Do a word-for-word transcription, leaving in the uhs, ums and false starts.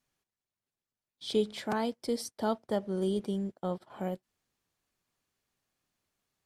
She tried to stop the bleeding of her